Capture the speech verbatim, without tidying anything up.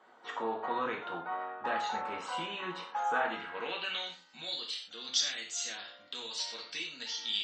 Колориту. Дачники сіють, садять городину. Молодь долучається до спортивних і